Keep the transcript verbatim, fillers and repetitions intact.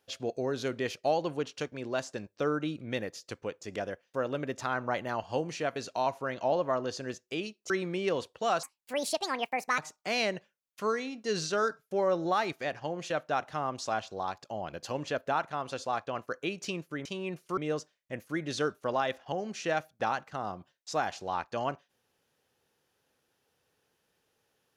orzo dish, all of which took me less than thirty minutes to put together. For a limited time right now, Home Chef is offering all of our listeners eight free meals plus free shipping on your first box and free dessert for life at homechef.com slash locked on. That's homechef.com slash locked on for eighteen free, eighteen free meals and free dessert for life. homechef.com slash locked on.